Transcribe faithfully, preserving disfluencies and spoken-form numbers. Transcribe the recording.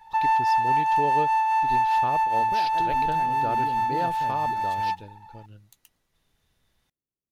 gibt es Monitore, die den Farbraum strecken und dadurch mehr Farben darstellen können.